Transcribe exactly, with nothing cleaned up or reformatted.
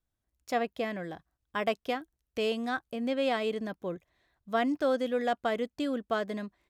ചവയ്ക്കാനുള്ള, അടയ്ക്ക, തേങ്ങ എന്നിവയായിരുന്നപ്പോൾ വൻതോതിലുള്ള പരുത്തി ഉൽപ്പാദനം